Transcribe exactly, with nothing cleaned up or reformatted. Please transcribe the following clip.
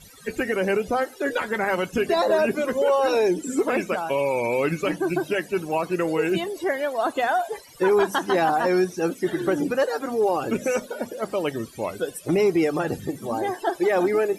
a ticket ahead of time, they're not gonna have a ticket. That happened once. Somebody's like, oh, and he's like dejected, walking away. You didn't turn and walk out. It was, yeah, it was, it was super depressing. But that happened once. I felt like it was twice. But maybe it might have been twice. But yeah, we run into